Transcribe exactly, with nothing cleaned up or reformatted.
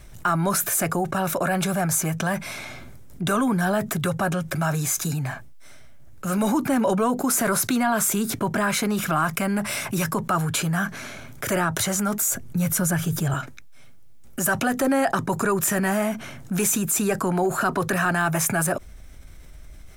a most se koupal v oranžovém světle, dolů na led dopadl tmavý stín. V mohutném oblouku se rozpínala síť poprášených vláken jako pavučina, která přes noc něco zachytila. Zapletené a pokroucené, visící jako moucha potrhaná ve snaze